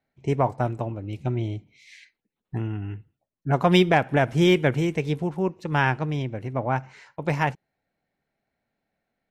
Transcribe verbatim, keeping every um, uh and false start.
ที่บอกตามตรงแบบนี้ก็มีอืมแล้วก็มีแบบแบบที่แบบที่ตะกี้พูดพูดมาก็มีแบบที่บอกว่าเอาไปหา